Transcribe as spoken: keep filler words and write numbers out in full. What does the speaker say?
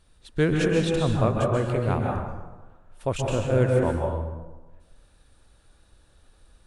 Spiritualist humbugs waking up. Foster heard from.